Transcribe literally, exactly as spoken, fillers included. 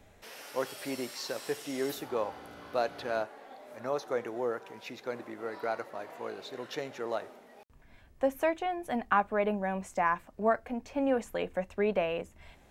orthopedics uh, fifty years ago, but uh, I know it's going to work, and she's going to be very gratified for this. It'll change her life. The surgeons and operating room staff work continuously for three days